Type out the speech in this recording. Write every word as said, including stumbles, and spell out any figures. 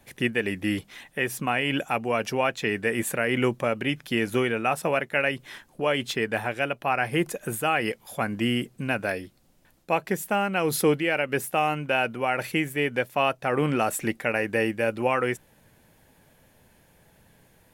تیدلی دی. اسماعیل ابو اجوا چې د اسرایل په برید کې زوی له لاس ورکړی وایي چې د هغه لپاره هیڅ ځای خوندي نه دی. پاکستان او سعودي عربستان د دوړخیزې دفاع تړون لاسلیک کړی دی. د دواړو